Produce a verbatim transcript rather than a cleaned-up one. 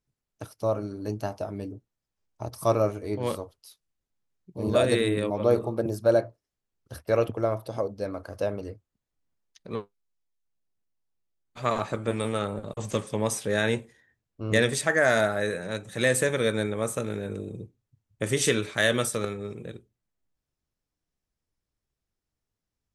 تختار اللي انت هتعمله، هتقرر ايه هو بالظبط؟ يعني لو والله قادر الموضوع هو يكون بالنسبة لك الاختيارات كلها مفتوحة قدامك، هتعمل ايه؟ أنا أحب إن أنا أفضل في مصر يعني. يعني مم. مفيش حاجة تخليني أسافر غير إن مثلا ال... مفيش الحياة مثلا